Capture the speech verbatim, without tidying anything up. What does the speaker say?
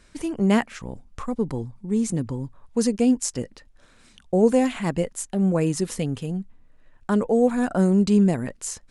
Everything natural, probable, reasonable was against it. All their habits and ways of thinking, and all her own demerits,